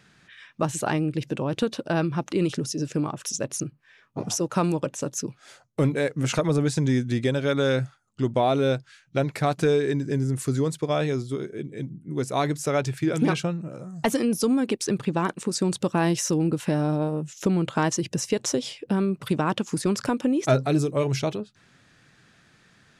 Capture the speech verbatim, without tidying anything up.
was es eigentlich bedeutet. Ähm, habt ihr nicht Lust, diese Firma aufzusetzen? Und so kam Moritz dazu. Und äh, beschreibt mal so ein bisschen die, die generelle globale Landkarte in, in diesem Fusionsbereich? Also so in, in den U S A gibt es da relativ viel Anbieter ja. schon? Also in Summe gibt es im privaten Fusionsbereich so ungefähr fünfunddreißig bis vierzig ähm, private Fusionscompanies. Alle so in eurem Status?